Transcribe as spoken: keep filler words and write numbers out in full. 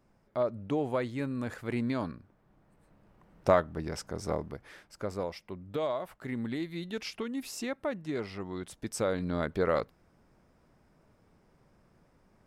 до военных времен. Так бы я сказал бы. Сказал, что да, в Кремле видят, что не все поддерживают специальную операцию.